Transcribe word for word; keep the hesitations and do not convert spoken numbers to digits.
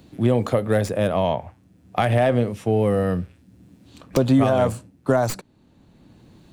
We don't cut grass at all. I haven't for... But do you probably, have grass